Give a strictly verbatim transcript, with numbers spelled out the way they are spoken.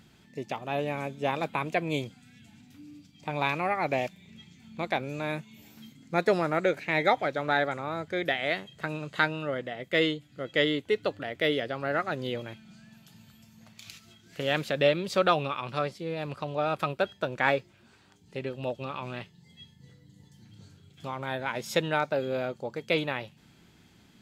Thì chọn đây giá là tám trăm nghìn. Thân lá nó rất là đẹp. Nó cạnh nói chung là nó được hai gốc ở trong đây và nó cứ đẻ thân thân rồi đẻ cây, rồi cây tiếp tục đẻ cây ở trong đây rất là nhiều này. Thì em sẽ đếm số đầu ngọn thôi chứ em không có phân tích từng cây. Thì được một ngọn này. Ngọn này lại sinh ra từ của cái cây này.